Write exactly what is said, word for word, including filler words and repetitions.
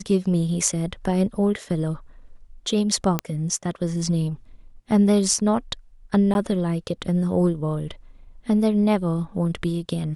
give me," he said, "by an old fellow. James Parkins, that was his name. And there's not another like it in the whole world. And there never won't be again."